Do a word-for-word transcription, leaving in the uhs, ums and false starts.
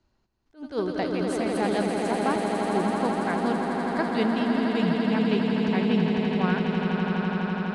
Tương tự tại bến xe Gia Lâm, Giáp Bát vốn không khá hơn các tuyến đi Ninh Bình, Nam Định, Thái Bình, Thanh Hóa.